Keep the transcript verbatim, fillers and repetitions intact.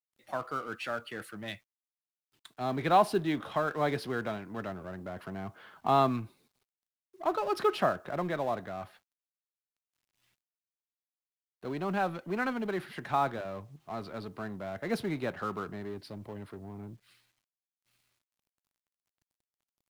Parker or Chark here for me. Um, we could also do Cart. Well, I guess we're done. We're done at running back for now. Um, I'll go. Let's go Chark. I don't get a lot of Goff. Though we don't have we don't have anybody from Chicago as as a bring back. I guess we could get Herbert maybe at some point if we wanted.